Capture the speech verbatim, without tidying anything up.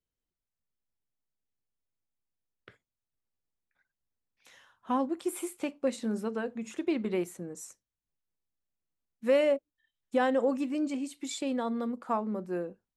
Halbuki siz tek başınıza da güçlü bir bireysiniz. Ve yani o gidince hiçbir şeyin anlamı kalmadı.